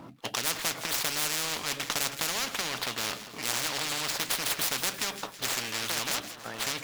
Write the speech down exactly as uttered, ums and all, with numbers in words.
O kadar farklı senaryo ve bir karakter var ki ortada. Yani olmaması için hiçbir sebep yok düşündüğün zaman. Aynen.